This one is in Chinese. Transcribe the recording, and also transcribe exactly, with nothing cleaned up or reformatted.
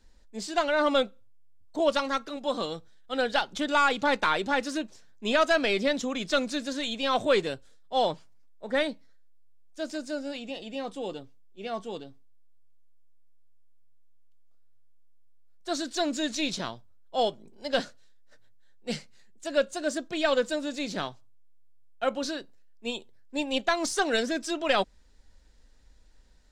你适当的让他们扩张，它更不合，然后呢让去拉一派打一派，这是你要在每天处理政治，这是一定要会的哦。OK， 这这这是一定一定要做的，一定要做的，这是政治技巧哦。那个你这个这个是必要的政治技巧，而不是你你你当圣人是治不了。